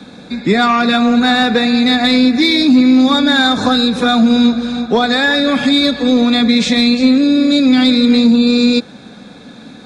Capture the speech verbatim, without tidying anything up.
يعلم ما بين أيديهم وما خلفهم ولا يحيطون بشيء من علمه